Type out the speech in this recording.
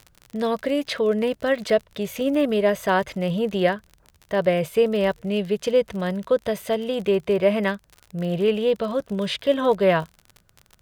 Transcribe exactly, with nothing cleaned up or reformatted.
नौकरी छोड़ने पर जब किसी ने मेरा साथ नहीं दिया तब ऐसे में अपने विचलित मन को तसल्ली देते रहना मेरे लिए बहुत मुश्किल हो गया।